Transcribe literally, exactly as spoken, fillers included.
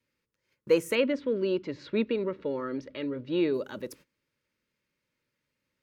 They say this will lead to sweeping reforms and review of its